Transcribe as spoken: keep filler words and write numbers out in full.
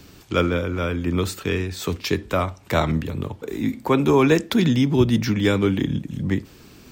La, la, la, le nostre società cambiano. Quando ho letto il libro di Giuliano, il, il,